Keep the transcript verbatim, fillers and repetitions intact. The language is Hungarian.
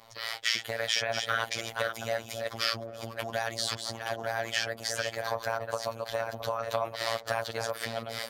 Sikeresen átlépett ilyen típusú kulturális, szubkulturális regisztereket, határokat, amikre utaltam. Tehát, hogy ez a film